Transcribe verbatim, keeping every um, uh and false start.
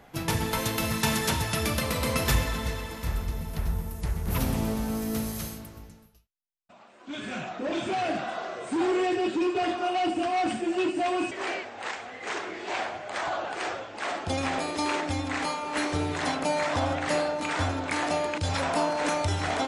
Dostlar, Suriye'de tüm dakikalar savaş bizim savaş.